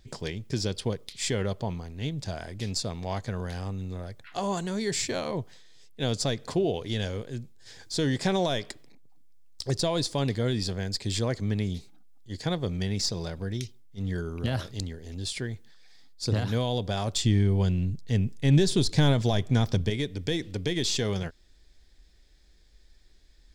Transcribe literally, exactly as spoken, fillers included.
because that's what showed up on my name tag. And so I'm walking around and they're like, oh, I know your show. You know, it's like, cool, you know. So you're kind of like, it's always fun to go to these events because you're like a mini, you're kind of a mini celebrity in your, yeah. uh, in your industry. So yeah. they know all about you. And, and, and this was kind of like not the biggest, the big, the biggest show in there.